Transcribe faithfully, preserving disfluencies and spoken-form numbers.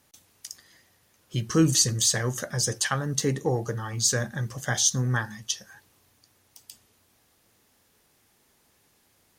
He proves himself as a talented organizer and professional manager.